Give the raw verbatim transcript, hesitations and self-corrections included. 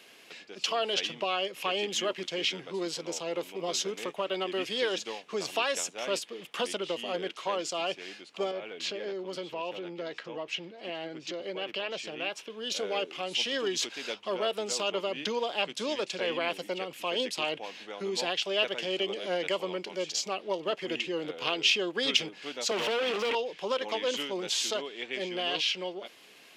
tarnished by Fahim's reputation, who is on the side of Massoud for quite a number of years, who is vice pres president of Hamid Karzai, but uh, was involved in uh, corruption and uh, in Afghanistan. That's the reason why Panshiris are rather on the side of Abdullah Abdullah today rather than on Fahim's side, who's actually advocating a government that's not well reputed here in the Panjshir region. So very little political influence uh, in national